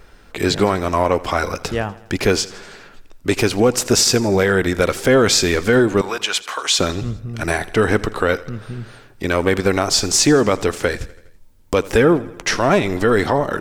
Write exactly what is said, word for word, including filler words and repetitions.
is going on autopilot. Yeah. Because because what's the similarity that a Pharisee, a very religious person, mm-hmm. an actor, hypocrite, mm-hmm. you know, maybe they're not sincere about their faith, but they're trying very hard.